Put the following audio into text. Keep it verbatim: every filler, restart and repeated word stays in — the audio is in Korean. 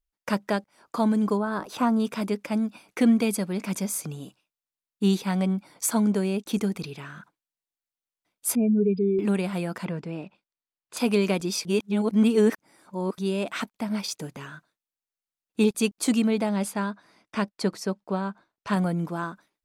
각각 검은고와 향이 가득한 금대접을 가졌으니 이 향은 성도의 기도들이라. 새 노래를 노래하여 가로되 책을 가지시기 니으 오기에 합당하시도다. 일찍 죽임을 당하사 각 족속과 방언과